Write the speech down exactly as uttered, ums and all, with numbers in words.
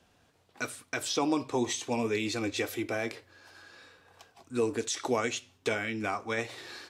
if if someone posts one of these in a jiffy bag, they'll get squashed down that way.